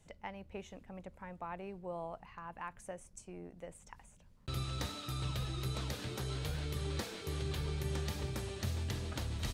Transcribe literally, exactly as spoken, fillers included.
Any patient coming to Prime Body will have access to this test.